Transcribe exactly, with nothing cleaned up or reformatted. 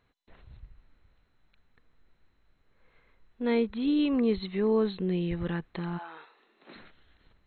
найди мне звездные врата